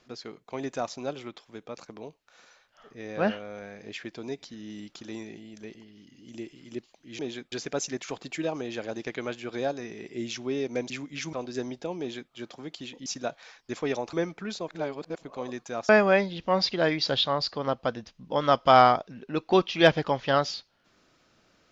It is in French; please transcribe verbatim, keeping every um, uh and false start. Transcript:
parce que quand il était à Arsenal, je le trouvais pas très bon. Et, Ouais. euh, et je suis étonné qu'il qu'il est, il est, il est, il est- il joue- mais je, je sais pas s'il est toujours titulaire, mais j'ai regardé quelques matchs du Real et, et il jouait, même s'il joue, il joue en deuxième mi-temps, mais je, je trouvais qu'il il- s'il a, des fois il rentre même plus en la retraite que quand il était à Arsenal. Ouais, ouais, je pense qu'il a eu sa chance, qu'on n'a pas, d'être- on n'a pas, le coach lui a fait confiance.